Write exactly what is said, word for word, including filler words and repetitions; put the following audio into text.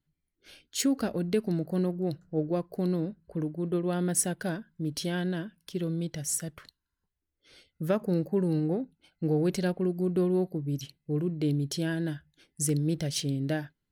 Kyuka odde ku mukono gwo ogwa kkono ku luguudo lwa Masaka Mityana kilomita ssatu. Va ku nkulungo ng'owetera ku luguudo olwokubiri oludda e Mityana ze mmita kyenda.